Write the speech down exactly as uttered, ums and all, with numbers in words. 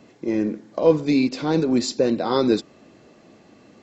And of the time that we spend on this,